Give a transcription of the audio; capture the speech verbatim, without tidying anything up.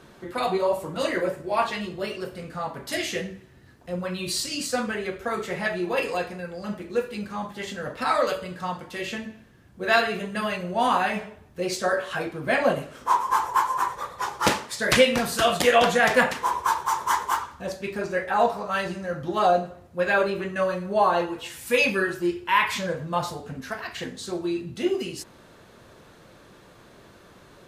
you're probably all familiar with, watch any weightlifting competition, and when you see somebody approach a heavy weight, like in an Olympic lifting competition or a powerlifting competition, without even knowing why, they start hyperventilating. Start hitting themselves, get all jacked up. That's because they're alkalizing their blood without even knowing why, which favors the action of muscle contraction. So we do these